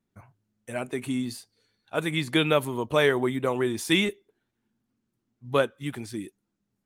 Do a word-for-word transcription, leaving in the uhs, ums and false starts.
And I think he's I think he's good enough of a player where you don't really see it, but you can see it.